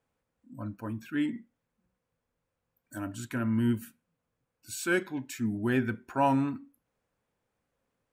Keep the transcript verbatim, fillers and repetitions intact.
one point three. And I'm just going to move the circle to where the prong